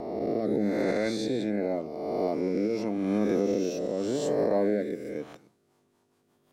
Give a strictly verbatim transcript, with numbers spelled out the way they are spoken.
La conferència general a les religioses había que fet.